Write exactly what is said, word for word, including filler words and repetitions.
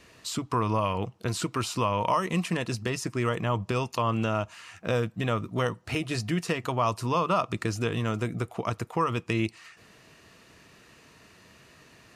super low and super slow. Our internet is basically right now built on, uh, uh, you know, where pages do take a while to load up because they're, you know, the, the, at the core of it, the,